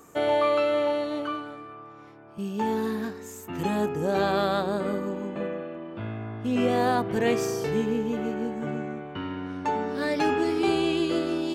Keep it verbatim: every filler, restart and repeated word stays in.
Я страдал, я просил о любви,